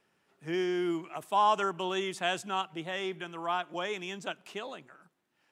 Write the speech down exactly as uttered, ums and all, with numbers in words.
who a father believes has not behaved in the right way, and he ends up killing her.